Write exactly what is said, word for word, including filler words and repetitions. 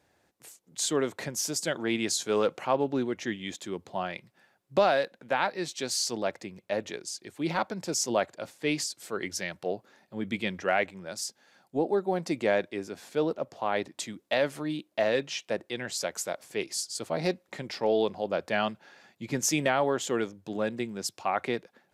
sort of consistent radius fillet, probably what you're used to applying. But that is just selecting edges. If we happen to select a face, for example, and we begin dragging this, what we're going to get is a fillet applied to every edge that intersects that face. So if I hit Control and hold that down, you can see now we're sort of blending this pocket